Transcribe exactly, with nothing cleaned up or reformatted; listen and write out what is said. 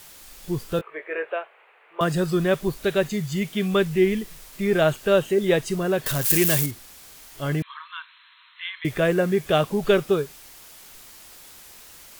पुस्तक विक्रेता माझ्या जुन्या पुस्तकाची जी किंमत देईल ती रास्त असेल याची मला खात्री नाही आणि म्हणूनच ती विकायला मी काकू करतोय.